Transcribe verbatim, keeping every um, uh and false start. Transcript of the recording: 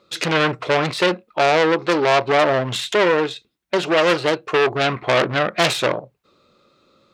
can earn points at all of the Loblaw-owned stores, as well as at program partner Esso.